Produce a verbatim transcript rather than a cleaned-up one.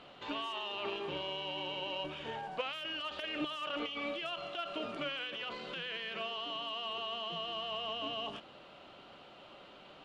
Bella sei il mar, minghiotta, tu vedi a sera.